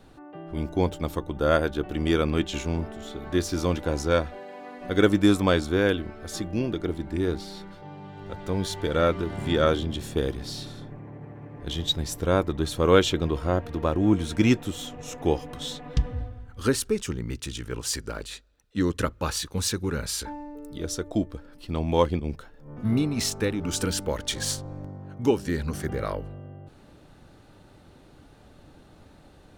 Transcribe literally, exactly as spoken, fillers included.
O encontro na faculdade, a primeira noite juntos, a decisão de casar, a gravidez do mais velho, a segunda gravidez, a tão esperada viagem de férias. A gente na estrada, dois faróis chegando rápido, barulhos, gritos, os corpos. Respeite o limite de velocidade e ultrapasse com segurança. E essa culpa que não morre nunca. Ministério dos Transportes. Governo Federal.